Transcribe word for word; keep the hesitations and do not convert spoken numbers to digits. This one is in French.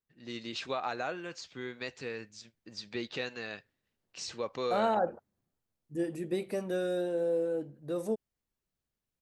les, les choix halal, là, tu peux mettre euh, du, du bacon euh, qui soit pas. euh, Ah, de- du bacon de, de veau.